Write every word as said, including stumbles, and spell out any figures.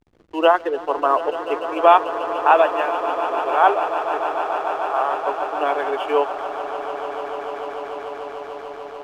que de forma objectiva ha danyat legal, ha causat una regressió